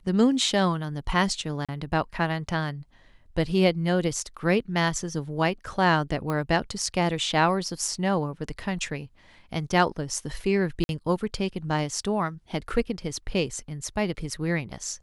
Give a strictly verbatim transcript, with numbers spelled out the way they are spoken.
The moon shone on the pasture land about Carentan, but he had noticed great masses of white cloud that were about to scatter showers of snow over the country, and doubtless the fear of being overtaken by a storm had quickened his pace in spite of his weariness.